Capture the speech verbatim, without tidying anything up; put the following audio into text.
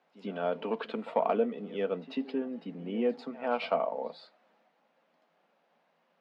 Diener drückten vor allem in ihren Titeln die Nähe zum Herrscher aus.